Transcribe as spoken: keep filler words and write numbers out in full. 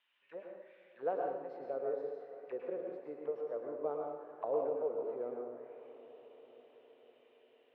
las necesidades de tres distritos que agrupan a una población